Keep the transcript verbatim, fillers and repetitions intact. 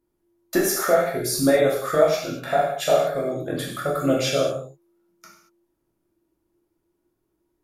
This cracker is made of crushed and packed charcoal into coconut shell.